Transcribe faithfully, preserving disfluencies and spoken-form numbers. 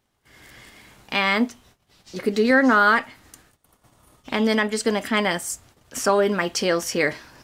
And you could do your knot. And then I'm just going to kind of sew in my tails here.